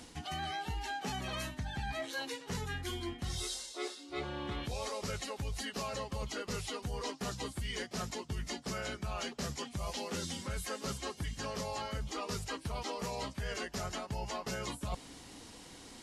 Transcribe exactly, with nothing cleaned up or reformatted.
Si varovo tebe šelmuro kako sije, kako dujdu klenaj, kako čavore mese mesko tiknoro, entrale sto čavoro, kere kanamova velsa.